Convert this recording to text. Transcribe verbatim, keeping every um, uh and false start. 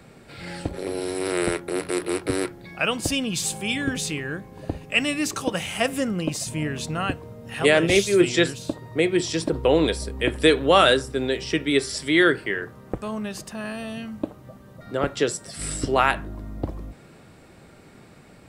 I don't see any spheres here. And it is called heavenly spheres, not hellish Yeah, maybe it was spheres. just maybe it was just a bonus. If it was, then there should be a sphere here. Bonus time. Not just flat.